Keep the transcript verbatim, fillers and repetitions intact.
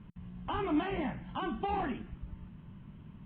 I'm a man. I'm forty.